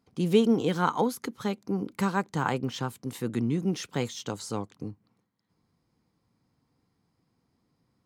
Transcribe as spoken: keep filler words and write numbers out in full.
die wegen ihrer ausgeprägten Charaktereigenschaften für genügend Sprechstoff sorgten.